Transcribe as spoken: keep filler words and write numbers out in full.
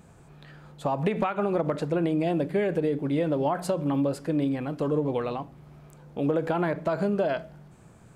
So அப்படி பார்க்கணுங்கிற பட்சத்தில் நீங்கள் இந்த கீழே தெரியக்கூடிய இந்த வாட்ஸ்அப் நம்பர்ஸ்க்கு நீங்கள் என்ன தொடர்பு கொள்ளலாம். உங்களுக்கான தகுந்த